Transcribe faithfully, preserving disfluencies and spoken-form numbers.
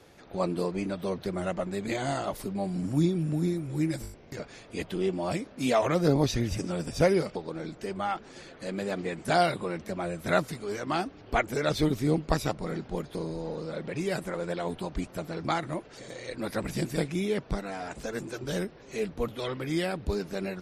Cuando vino todo el tema de la pandemia, fuimos muy, muy, muy necesarios y estuvimos ahí. Y ahora debemos seguir siendo necesarios. Con el tema medioambiental, con el tema de tráfico y demás, parte de la solución pasa por el puerto de Almería, a través de las autopistas del mar, ¿no? Eh, nuestra presencia aquí es para hacer entender que el puerto de Almería puede tener